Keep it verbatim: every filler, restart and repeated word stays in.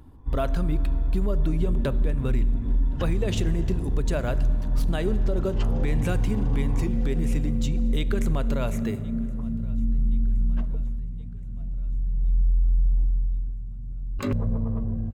प्राथमिक किंवा दुय्यम टप्प्यांवरील पहिल्या श्रेणीतील उपचारात स्नायूंतर्गत बेन्झाथीन बेन्झिल पेनिसिलिनची एकच मात्रा असते.